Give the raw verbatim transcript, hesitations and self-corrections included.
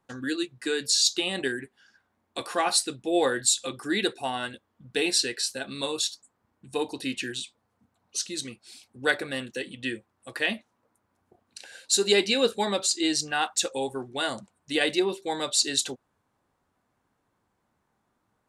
really good standard across the boards agreed upon basics that most vocal teachers, excuse me, recommend that you do, okay? So the idea with warm-ups is not to overwhelm. The idea with warm-ups is to